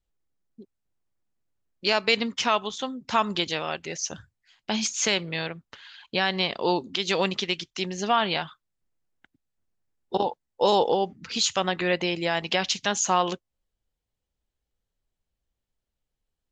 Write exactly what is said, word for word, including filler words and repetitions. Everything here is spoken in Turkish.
Ya benim kabusum tam gece vardiyası. Ben hiç sevmiyorum. Yani o gece on ikide gittiğimiz var ya. O o o hiç bana göre değil yani. Gerçekten sağlık.